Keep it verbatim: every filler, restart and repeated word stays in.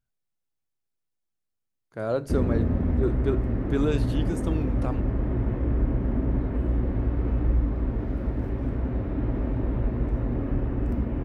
Cara do céu, mas pel- pel- pelas dicas tão, tá.